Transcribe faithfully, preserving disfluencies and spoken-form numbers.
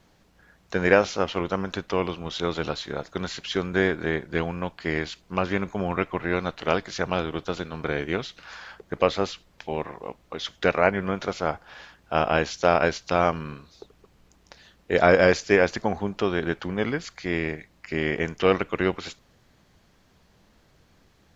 Tendrías absolutamente todos los museos de la ciudad, con excepción de, de- de uno que es más bien como un recorrido natural que se llama las Grutas del Nombre de Dios. Te pasas por eh, subterráneo, no entras a, a- a esta, a esta, mm, eh, a, a este, a este conjunto de, de túneles que, que en todo el recorrido pues